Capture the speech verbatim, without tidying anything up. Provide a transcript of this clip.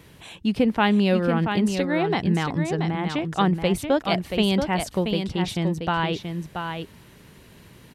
You can find me over on Instagram over on at Instagram Mountains of Magic, Mountains on, of Magic Facebook on Facebook at Fantastical Vacations by